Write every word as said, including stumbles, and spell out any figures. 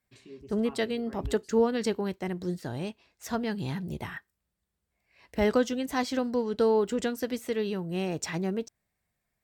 독립적인 법적 조언을 제공했다는 문서에 서명해야 합니다. 별거 중인 사실혼 부부도 조정 서비스를 이용해 자녀 및